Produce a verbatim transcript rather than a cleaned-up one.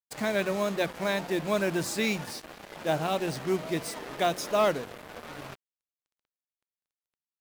kind of the one that planted one of the seeds that how this group gets got started.